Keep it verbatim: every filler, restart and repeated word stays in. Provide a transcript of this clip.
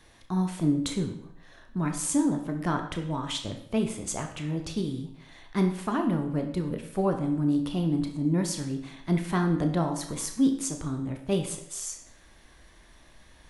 Often, too, Marcella forgot to wash their faces after a tea, and Fido would do it for them when he came into the nursery and found the dolls with sweets upon their faces.